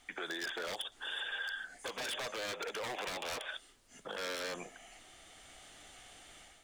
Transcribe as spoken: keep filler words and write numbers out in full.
in de eerste helft. Waarbij Sparta de overhand had. Uh,